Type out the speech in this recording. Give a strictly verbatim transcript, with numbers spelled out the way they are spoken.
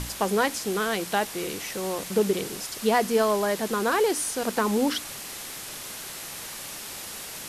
распознать на этапе еще до беременности. Я делала этот анализ, потому что